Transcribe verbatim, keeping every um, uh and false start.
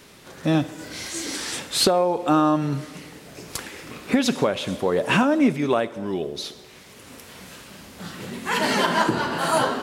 Yeah. So um, here's a question for you. How many of you like rules?